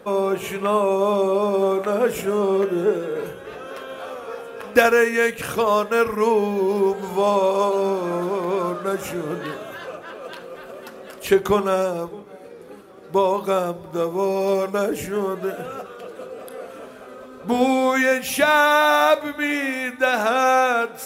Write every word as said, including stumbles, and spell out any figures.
آشنا نشده در یک خانه روم وا نشده. چه کنم با غم دوا نشده. بوی شب میدهد